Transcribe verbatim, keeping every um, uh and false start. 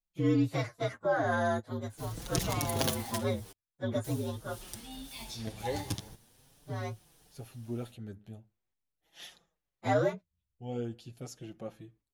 Tu veux lui faire faire quoi à ton garçon? C'est quoi ton, ton rêve? Ton garçon qui gagne quoi? Mon rêve? Ouais. C'est un footballeur qui m'aide bien. Ah ouais? Ouais, qui fasse ce que j'ai pas fait.